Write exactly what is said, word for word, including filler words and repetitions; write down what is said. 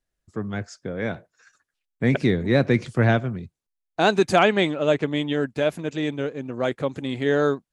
from Mexico. Yeah. Thank you. Yeah. Thank you for having me. And the timing, like, I mean, you're definitely in the in the right company here.